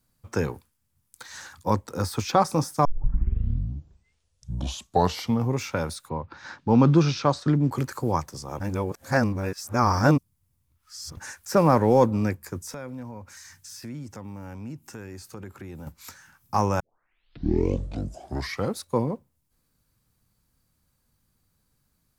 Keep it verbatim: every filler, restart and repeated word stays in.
От сучасно стало до спадщини Грушевського, бо ми дуже часто любимо критикувати зараз. Це народник, це в нього свій там міт історії країни. Але Грушевського